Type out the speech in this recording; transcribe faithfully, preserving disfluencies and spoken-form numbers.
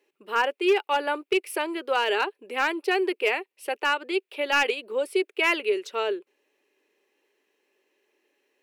भारतीय ओलम्पिक सङ्घ द्वारा ध्यानचन्दकेँ शताब्दीक खेलाड़ी घोषित कयल गेल छल।